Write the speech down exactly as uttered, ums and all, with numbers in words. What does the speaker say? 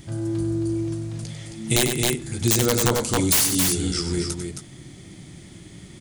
Et, et le deuxième accord qui est aussi joué. joué.